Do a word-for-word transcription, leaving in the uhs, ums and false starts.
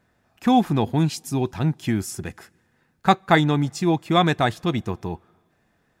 恐怖の本質を探求すべく各界の道を極めた人々と、